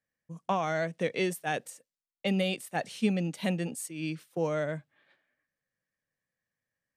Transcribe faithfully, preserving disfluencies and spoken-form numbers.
are, there is that innate, that human tendency for